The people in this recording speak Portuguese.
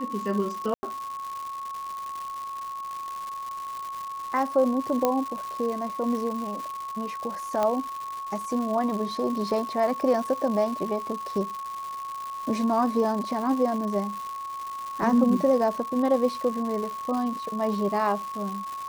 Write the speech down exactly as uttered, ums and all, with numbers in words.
Você gostou? Ah, foi muito bom, porque nós fomos em uma, uma excursão, assim, um ônibus cheio de gente. Eu era criança também, devia ter o quê? Uns nove anos, tinha nove anos, é. Ah, foi muito legal. Foi a primeira vez que eu vi um elefante, uma girafa,